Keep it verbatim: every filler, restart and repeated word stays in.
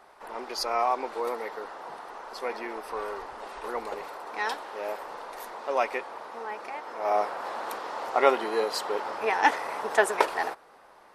I'm just, uh, I'm a Boilermaker. That's what I do for real money. Yeah? Yeah. I like it. You like it? Uh, I'd rather do this, but... Yeah, it doesn't make sense.